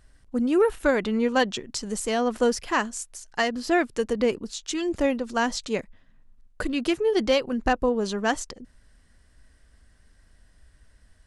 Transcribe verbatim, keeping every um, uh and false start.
When you referred in your ledger to the sale of those casts, I observed that the date was June third of last year. Could you give me the date when Beppo was arrested?